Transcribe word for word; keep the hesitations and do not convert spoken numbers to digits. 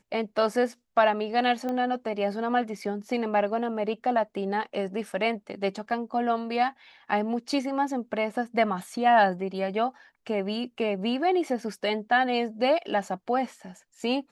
Entonces, para mí ganarse una lotería es una maldición. Sin embargo, en América Latina es diferente. De hecho, acá en Colombia hay muchísimas empresas, demasiadas, diría yo, que vi que viven y se sustentan es de las apuestas, ¿sí?